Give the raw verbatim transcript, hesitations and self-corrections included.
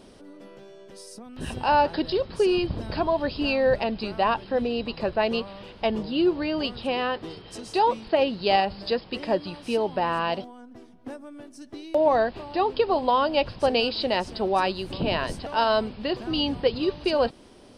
Uh, could you please come over here and do that for me, because I need, and you really can't, don't say yes just because you feel bad, or don't give a long explanation as to why you can't. Um, this means that you feel a